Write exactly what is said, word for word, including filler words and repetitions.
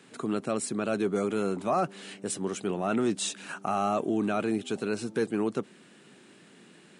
Na talasima Radio Beograda dva. Ja sam Uroš Milovanović, a u narednih četrdeset pet minuta